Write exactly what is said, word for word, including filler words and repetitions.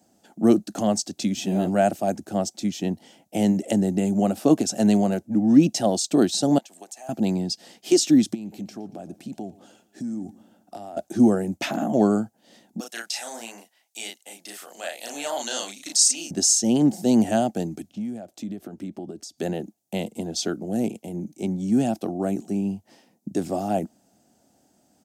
wrote the Constitution yeah. and ratified the Constitution, and and then they want to focus and they want to retell a story. So much of what's happening is history is being controlled by the people who uh, who are in power, but they're telling it a different way. And we all know you could see the same thing happen, but you have two different people that spin it in a certain way, and and you have to rightly divide.